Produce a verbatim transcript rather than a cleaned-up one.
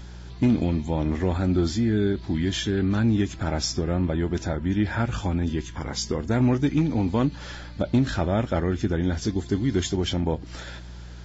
این عنوان راه‌اندازی پویش من یک پرستارم و یا به تعبیری هر خانه یک پرستار. در مورد این عنوان و این خبر قراره که در این لحظه گفتگویی داشته باشم با